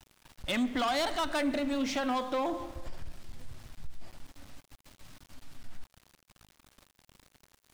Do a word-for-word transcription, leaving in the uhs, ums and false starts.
employer का contribution हो तो